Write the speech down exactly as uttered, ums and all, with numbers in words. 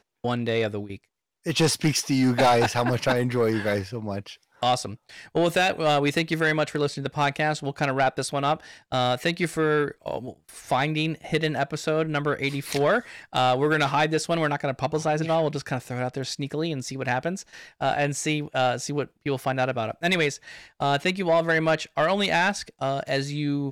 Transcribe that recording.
one day of the week. It just speaks to you guys how much I enjoy you guys so much. Awesome. Well, with that, uh, we thank you very much for listening to the podcast. We'll kind of wrap this one up. Uh, thank you for uh, finding hidden episode number eighty-four. Uh, we're going to hide this one. We're not going to publicize it at all. We'll just kind of throw it out there sneakily and see what happens uh, and see uh, see what people find out about it. Anyways, uh, thank you all very much. Our only ask, uh, as you